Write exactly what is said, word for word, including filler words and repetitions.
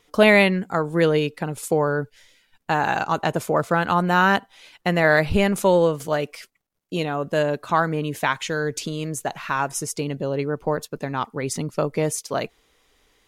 McLaren are really kind of for uh, at the forefront on that. And there are a handful of like, you know, the car manufacturer teams that have sustainability reports, but they're not racing focused. Like